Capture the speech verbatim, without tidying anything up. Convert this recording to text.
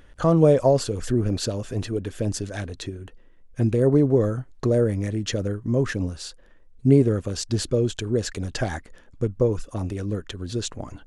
Conway also threw himself into a defensive attitude, and there we were, glaring at each other, motionless, neither of us disposed to risk an attack, but both on the alert to resist one.